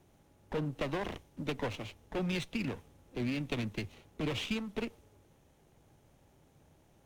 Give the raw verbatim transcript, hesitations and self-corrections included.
contador de cosas, con mi estilo, evidentemente, pero siempre